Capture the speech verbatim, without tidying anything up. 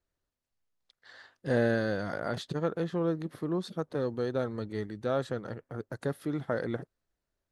آه، اشتغل اي شغل تجيب فلوس حتى لو بعيد عن مجالي ده، عشان أ- اكفي الح...